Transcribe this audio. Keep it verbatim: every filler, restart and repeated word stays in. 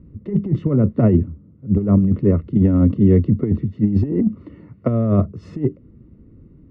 quelle qu'elle soit la taille de l'arme nucléaire qui, qui, qui peut être utilisée, euh, c'est